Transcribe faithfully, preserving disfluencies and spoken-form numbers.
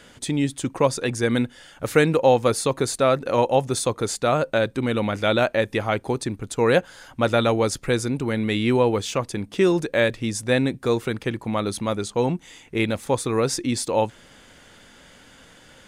Continues to cross-examine a friend of a soccer star of the soccer star uh, Tumelo Madlala at the High Court in Pretoria. Madlala was present when Meyiwa was shot and killed at his then girlfriend Kelly Khumalo's mother's home in Vosloorus, east of